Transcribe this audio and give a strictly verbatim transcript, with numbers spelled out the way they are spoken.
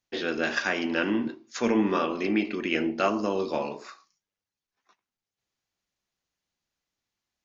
La presa de Hainan forma el límit oriental del golf.